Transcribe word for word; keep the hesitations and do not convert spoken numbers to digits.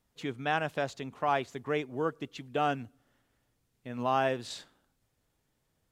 you have manifested in Christ, the great work that you've done in lives